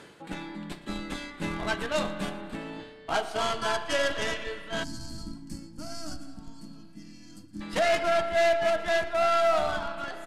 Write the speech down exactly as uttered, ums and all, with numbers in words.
Olá de novo. Passou na televisão. Chegou, chegou, chegou.